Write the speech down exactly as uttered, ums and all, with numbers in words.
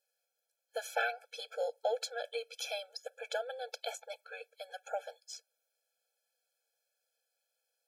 The Fang people ultimately became the predominant ethnic group in the province.